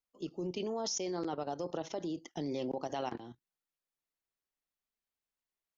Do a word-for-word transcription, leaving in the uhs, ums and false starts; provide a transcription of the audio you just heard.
i continua sent el navegador preferit en llengua catalana.